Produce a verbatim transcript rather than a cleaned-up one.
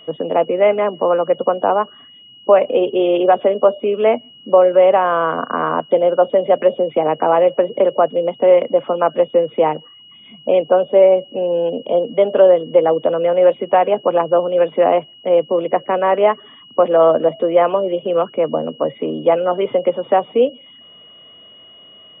de la epidemia, un poco lo que tú contabas, pues y, y iba a ser imposible volver a, a tener docencia presencial, acabar el, el cuatrimestre de, de forma presencial. Entonces, en, dentro de, de la autonomía universitaria, pues las dos universidades eh, públicas canarias, pues lo, lo estudiamos y dijimos que, bueno, pues si ya nos dicen que eso sea así,